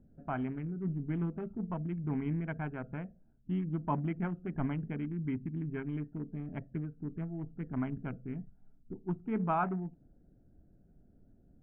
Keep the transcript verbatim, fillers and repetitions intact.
Parliament में तो जो बिल होता है उसको पब्लिक डोमेन में रखा जाता है कि जो पब्लिक है उस पर कमेंट करेगी। बेसिकली जर्नलिस्ट होते हैं, एक्टिविस्ट होते हैं, वो उस पर कमेंट करते हैं। तो उसके बाद वो